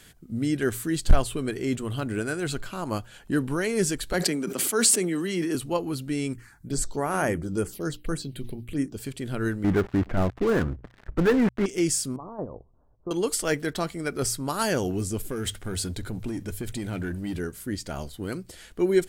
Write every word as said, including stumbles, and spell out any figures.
meter freestyle swim at age one hundred, and then there's a comma, your brain is expecting that the first thing you read is what was being described, the first person to complete the fifteen hundred meter freestyle swim. But then you see a smile. So it looks like they're talking that the smile was the first person to complete the fifteen hundred meter freestyle swim. But we have